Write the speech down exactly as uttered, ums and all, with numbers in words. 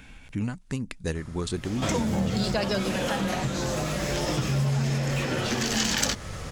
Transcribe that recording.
Do not think that it was a delusion. 이 가격이면 안 돼.